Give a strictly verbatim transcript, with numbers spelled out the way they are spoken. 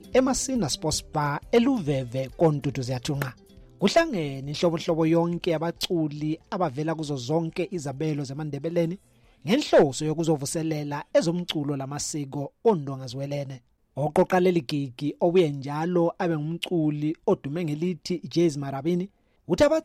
eMasina Sports Bar eLuveve koNtutu ziyathunqa. Kuhlangene inhlobonhlobo yonke abaculi abavela kuzo zonke izabelo zeMandebeleni ngenhloso yokuzovuselela ezomculo lamasiko ondongaziwelene. Oqoqa leli gigi obuye njalo abe ngumculi odume ngelithi Jazz Marabini uthi